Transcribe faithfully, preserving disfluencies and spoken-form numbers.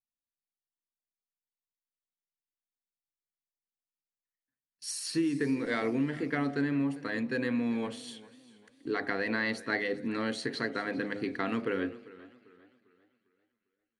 Sí, tengo, algún mexicano tenemos, también tenemos la cadena esta que no es exactamente mexicano, pero